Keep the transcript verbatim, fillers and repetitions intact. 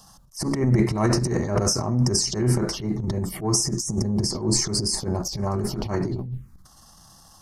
Zudem bekleidete er das Amt des stellvertretenden Vorsitzenden des Ausschusses für nationale Verteidigung.